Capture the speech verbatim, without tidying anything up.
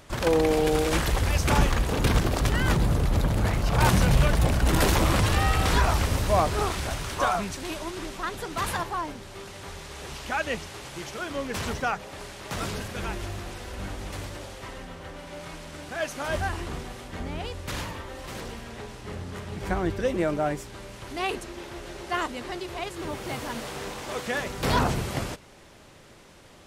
Verdammt! Dreh um, du kannst zum Wasser fallen! Ich kann nicht! Die Strömung ist zu stark! Mach dich bereit! Festhalten! Nate? Ich kann auch nicht drehen hier und gar nichts. Nate! Da, wir können die Felsen hochklettern! Okay! Ja.